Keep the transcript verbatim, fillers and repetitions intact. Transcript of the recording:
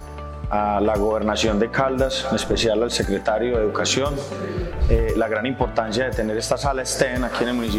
a la Gobernación de Caldas, en especial al secretario de Educación, eh, la gran importancia de tener esta sala STEM aquí en el municipio.